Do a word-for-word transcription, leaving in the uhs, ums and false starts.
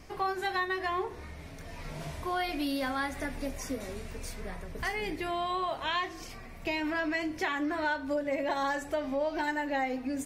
कौन सा गाना गाऊं? कोई भी, आवाज तो आपकी अच्छी है, कुछ भी गा दो। अरे जो आज कैमरामैन चांद नवाब बोलेगा आज तो वो गाना गाएगी।